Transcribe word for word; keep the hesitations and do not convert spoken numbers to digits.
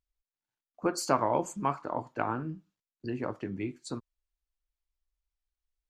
Kurz darauf machte auch Dan sich auf den Weg zum